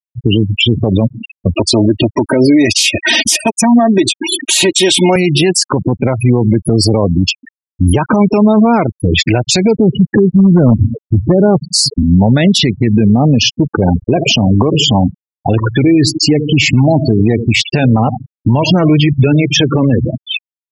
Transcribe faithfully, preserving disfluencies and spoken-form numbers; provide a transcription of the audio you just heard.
którzy tu przychodzą, no po co wy to pokazujecie? Co to ma być? Przecież moje dziecko potrafiłoby to zrobić. Jaką to ma wartość? Dlaczego to wszystko jest muzeum? I teraz w momencie, kiedy mamy sztukę lepszą, gorszą, ale w której jest jakiś motyw, jakiś temat, można ludzi do niej przekonywać.